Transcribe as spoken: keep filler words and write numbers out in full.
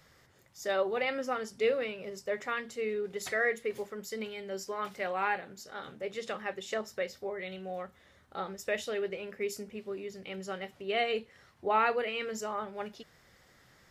So what Amazon is doing is they're trying to discourage people from sending in those long tail items. Um, they just don't have the shelf space for it anymore, um, especially with the increase in people using Amazon F B A. Why would Amazon want to keep